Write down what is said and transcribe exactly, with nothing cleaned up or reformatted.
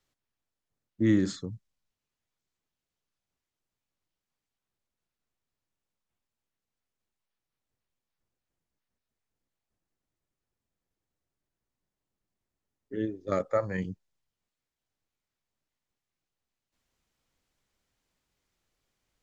Isso. Exatamente.